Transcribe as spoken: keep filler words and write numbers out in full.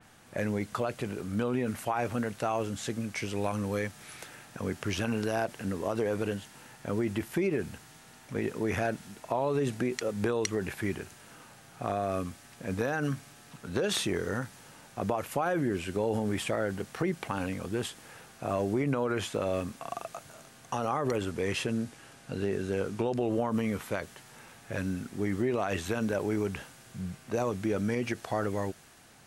And we collected a million five hundred thousand signatures along the way, and we presented that and other evidence, and we defeated. We we had all these be, uh, bills were defeated, um, and then this year, about five years ago, when we started the pre-planning of this, uh, we noticed um, on our reservation the the global warming effect, and we realized then that we would that would be a major part of our